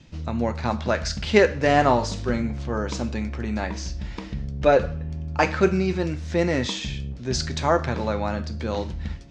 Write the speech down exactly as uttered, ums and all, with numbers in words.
a more complex kit, then I'll spring for something pretty nice. But I couldn't even finish this guitar pedal I wanted to build